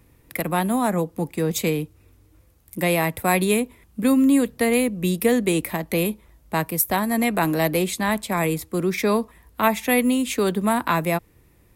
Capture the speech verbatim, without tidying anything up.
કરવાનો આરોપ મૂક્યો છે. ગયા અઠવાડિયે બ્રૂમની ઉત્તરે બીગલ બે ખાતે પાકિસ્તાન અને બાંગ્લાદેશના ચાળીસ પુરુષો આશ્રયની શોધમાં આવ્યા